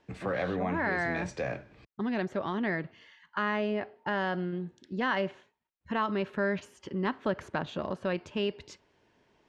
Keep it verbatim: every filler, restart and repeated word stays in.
for everyone sure. who's missed it. Oh my God, I'm so honored. I, um, yeah, I put out my first Netflix special. So I taped